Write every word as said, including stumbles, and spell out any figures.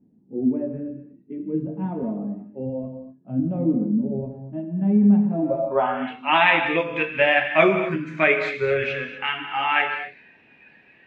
or whether it was Arai or a Nolan or a name a helmet brand, I've looked at their open face version and I